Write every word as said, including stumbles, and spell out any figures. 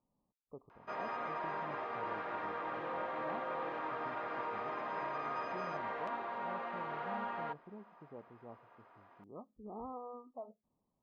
Тот, кто Γεια σας.